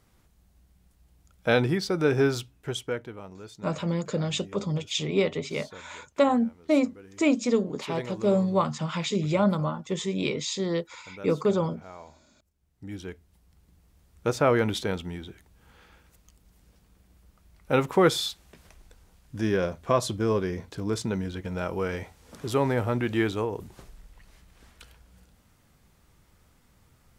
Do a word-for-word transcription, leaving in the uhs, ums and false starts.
And he said that his perspective on 那 listening 他们可能是 might 不 be 同 a 的 bit 职业这些， subject for 但 him as 那 somebody 这一季的舞台 sitting 它跟 alone 往常还是一 with 样 his 的吗？ thoughts. 就是也是 And 有 that's 各 kind of 种 how music, that's how he understands music. And of course, the uh, possibility to listen to music in that way is only a hundred years old.